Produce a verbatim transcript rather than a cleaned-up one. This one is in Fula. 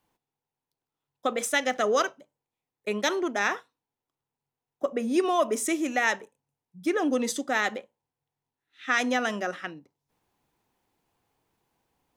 ko ɓe sagata worɓe ɓe ganduɗa ko ɓe yimoɓe sehilaɓe gila ngoni sukaɓe ha nyalangal hande.